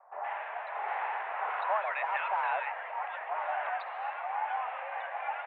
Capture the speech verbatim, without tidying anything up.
Hornets outside.